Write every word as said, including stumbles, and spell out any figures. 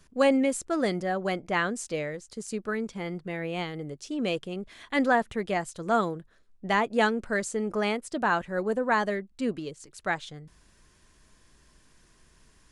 When Miss Belinda went downstairs to superintend Marianne in the tea-making and left her guest alone, that young person glanced about her with a rather dubious expression.